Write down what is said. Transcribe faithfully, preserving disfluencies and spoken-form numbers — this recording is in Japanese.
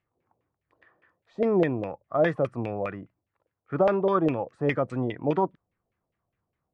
新年の挨拶も終わり、普段通りの生活に戻っ